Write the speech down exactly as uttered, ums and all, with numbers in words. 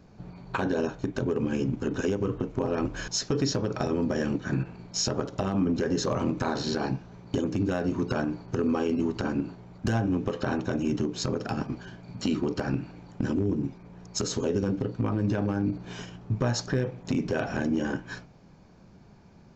adalah kita bermain, bergaya, berpetualang seperti sahabat alam membayangkan. Sahabat alam menjadi seorang Tarzan yang tinggal di hutan, bermain di hutan, dan mempertahankan hidup sahabat alam di hutan. Namun, sesuai dengan perkembangan zaman, Basecraft tidak hanya